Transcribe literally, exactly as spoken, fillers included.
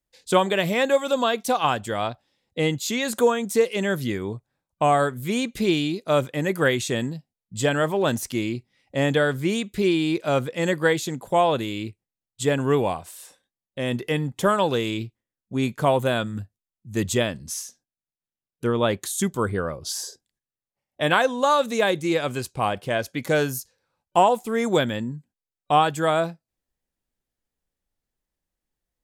So I'm going to hand over the mic to Audra, and she is going to interview our V P of Integration, Jen Revolinsky, and our V P of Integration Quality, Jen Ruoff. And internally, we call them the Jens. They're like superheroes. And I love the idea of this podcast because all three women, Audra,